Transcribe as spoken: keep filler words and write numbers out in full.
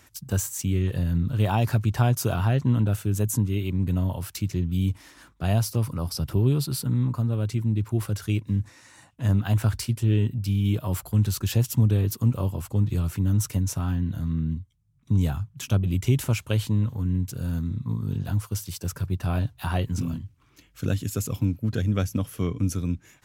das Ziel, ähm, Realkapital zu erhalten. Und dafür setzen wir eben genau auf Titel wie Beiersdorf und auch Sartorius ist im konservativen Depot vertreten. Ähm, einfach Titel, die aufgrund des Geschäftsmodells und auch aufgrund ihrer Finanzkennzahlen ähm, ja, Stabilität versprechen und ähm, langfristig das Kapital erhalten sollen. Vielleicht ist das auch ein guter Hinweis noch für unseren